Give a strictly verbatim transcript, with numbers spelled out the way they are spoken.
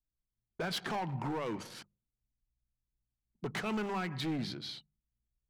That's called growth. Becoming like Jesus.